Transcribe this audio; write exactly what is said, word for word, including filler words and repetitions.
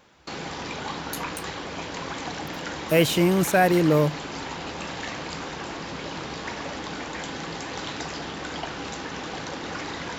Ẹṣin ń sáré lọ.